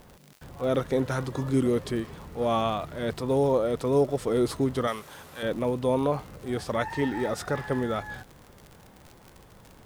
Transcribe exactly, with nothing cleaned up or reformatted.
weerarka inta hadda ku geeriyootay waa todoba todoba qof ay isku jiraan nabadoono iyo saraakiil iyo askar kamid ah